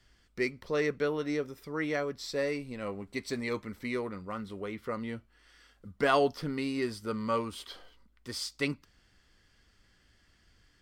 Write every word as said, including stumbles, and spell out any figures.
big playability of the three, I would say. You know, it gets in the open field and runs away from you. Bell, to me, is the most distinct.